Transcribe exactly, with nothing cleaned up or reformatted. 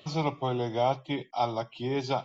Rimasero poi legati alla Chiesa